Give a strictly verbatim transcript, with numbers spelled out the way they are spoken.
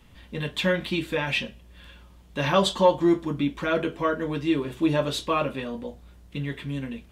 in a turnkey fashion. The House Call Group would be proud to partner with you if we have a spot available in your community.